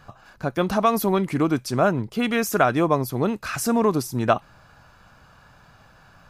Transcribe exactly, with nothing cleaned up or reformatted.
가끔 타 방송은 귀로 듣지만 케이비에스 라디오 방송은 가슴으로 듣습니다.